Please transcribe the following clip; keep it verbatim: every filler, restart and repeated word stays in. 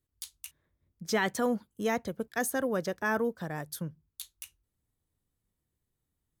Jatau ya tafi ƙasar waje ƙaro karatu